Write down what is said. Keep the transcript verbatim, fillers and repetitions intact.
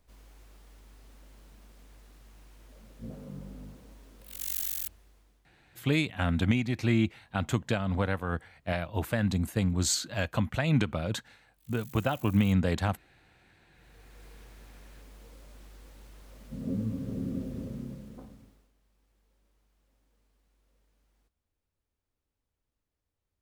And immediately and took down whatever uh, offending thing was uh, complained about, but, but that would mean they'd have.